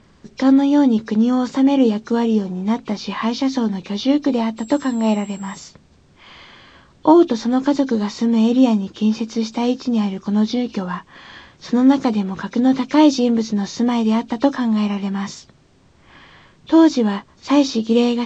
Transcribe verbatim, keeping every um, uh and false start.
一貫のように国を治める役割を担った支配者層の居住区であったと考えられます。王とその家族が住むエリアに近接した位置にあるこの住居は、その中でも格の高い人物の住まいであったと考えられます。当時は祭祀儀礼が